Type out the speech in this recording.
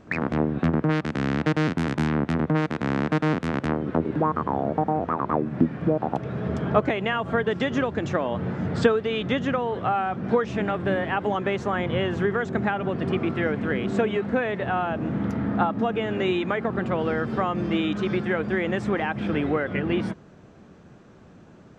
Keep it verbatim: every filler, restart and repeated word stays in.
Okay, now for the digital control. So the digital uh, portion of the Avalon baseline is reverse compatible to T B three oh three. So you could um, uh, plug in the microcontroller from the T B three oh three and this would actually work, at least